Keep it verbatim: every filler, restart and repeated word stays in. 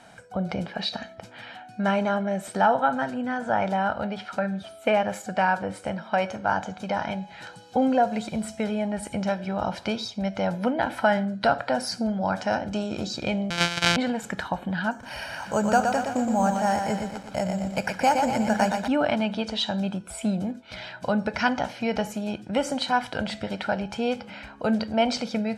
und den Verstand. Mein Name ist Laura Marlina Seiler und ich freue mich sehr, dass du da bist, denn heute wartet wieder ein unglaublich inspirierendes Interview auf dich mit der wundervollen Doktor Sue Morter, die ich in Los Angeles getroffen habe. Und, und Doktor Sue Morter ist ähm, Expertin im Bereich bioenergetischer Medizin und bekannt dafür, dass sie Wissenschaft und Spiritualität und menschliche Möglichkeiten